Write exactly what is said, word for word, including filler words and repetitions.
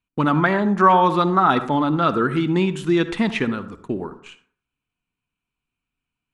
When a man draws a knife on another, he needs the attention of the courts.